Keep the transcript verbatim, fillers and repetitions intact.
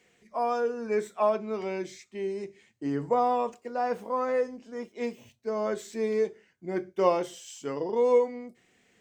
Alles andere steh, ich wart gleich freundlich, ich da seh, nicht das rum.